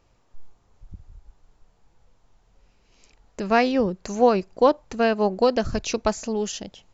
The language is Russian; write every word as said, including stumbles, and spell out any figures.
твою твой код твоего года хочу послушать